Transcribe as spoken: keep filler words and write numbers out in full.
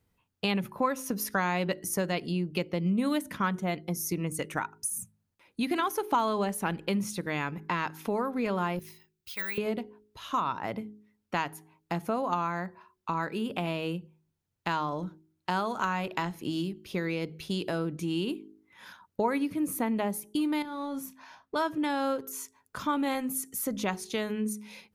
And of course, subscribe so that you get the newest content as soon as it drops. You can also follow us on Instagram at For Real Life period pod. That's F O R R E A L L I F E period P O D. Or you can send us emails, love notes, comments, suggestions.